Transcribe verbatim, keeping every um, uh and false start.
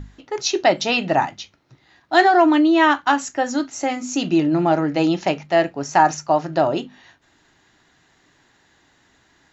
cât și pe cei dragi. În România a scăzut sensibil numărul de infectări cu SARS-CoV doi,